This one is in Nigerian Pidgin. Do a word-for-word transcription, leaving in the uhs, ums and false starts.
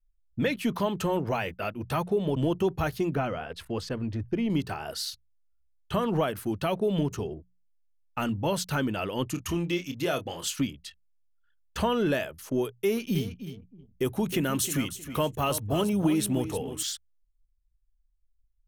Make you come turn right at Utako Motor Parking Garage for seventy-three meters. Turn right for Utako Motor and bus terminal onto Tunde Idiagbon Street. Turn left for A E Ekukinam Street, come past Bonnie Ways Motors.